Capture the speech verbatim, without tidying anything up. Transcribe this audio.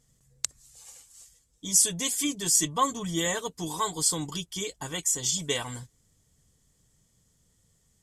Il se défit de ses bandoulières pour rendre son briquet avec sa giberne.